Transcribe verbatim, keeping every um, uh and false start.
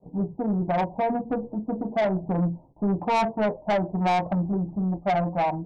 receive alternative certification to incorporate Total while completing the programme.